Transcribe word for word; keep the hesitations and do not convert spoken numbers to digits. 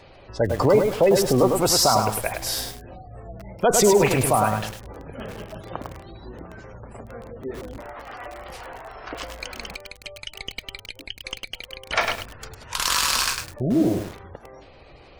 It's a great place to look for sound effects. Let's see what we can find. Ooh.